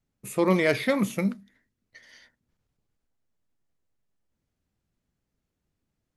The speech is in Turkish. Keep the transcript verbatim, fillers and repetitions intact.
Sorunu yaşıyor musun?